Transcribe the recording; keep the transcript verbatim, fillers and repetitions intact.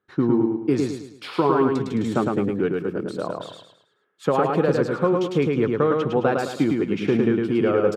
who is trying to do something good for themselves. So I could, as a coach, take the approach of, well, that's stupid. You shouldn't do keto.